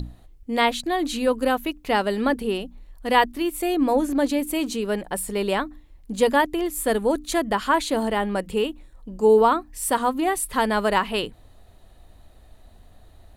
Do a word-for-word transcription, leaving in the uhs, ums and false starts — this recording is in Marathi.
नॅशनल जिओग्राफिक ट्रॅव्हलमध्ये रात्रीचे मौजमजेचे जीवन असलेल्या जगातील सर्वोच्च दहा शहरांमध्ये गोवा सहाव्या स्थानावर आहे.